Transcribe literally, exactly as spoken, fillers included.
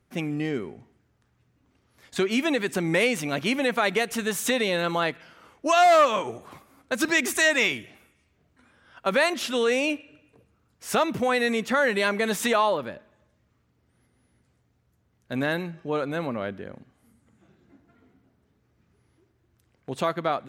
Nothing new. So even if it's amazing, like even if I get to this city and I'm like, whoa, that's a big city. Eventually, some point in eternity, I'm going to see all of it. And then what, and then what do I do? We'll talk about